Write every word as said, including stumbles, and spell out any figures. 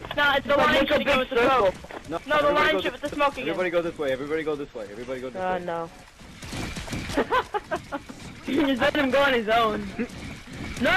No, it's the line make should go with the smoke. No, no the line should with the smoke again. Everybody go this way, everybody go this way, everybody go this uh, way. Uh, no. He just let him go on his own. No!